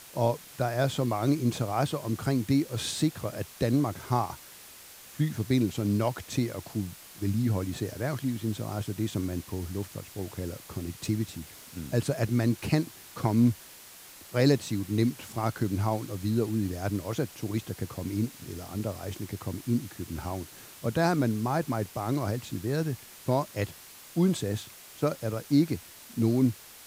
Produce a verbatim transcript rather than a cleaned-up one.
og der er så mange interesser omkring det at sikre, at Danmark har flyforbindelser nok til at kunne vedligeholde især erhvervslivets interesser, det som man på luftfartssprog kalder connectivity. Mm. Altså at man kan komme relativt nemt fra København og videre ud i verden. Også at turister kan komme ind, eller andre rejsende kan komme ind i København. Og der er man meget, meget bange, og har altid været det, for at uden S A S, så er der ikke nogen